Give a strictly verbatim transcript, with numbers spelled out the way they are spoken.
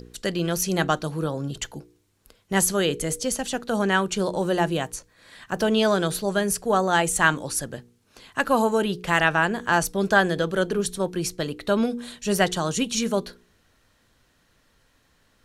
Vtedy nosí na batohu roľničku. Na svojej ceste sa však toho naučil oveľa viac. A to nie len o Slovensku, ale aj sám o sebe. Ako hovorí, karavan a spontánne dobrodružstvo prispeli k tomu, že začal žiť život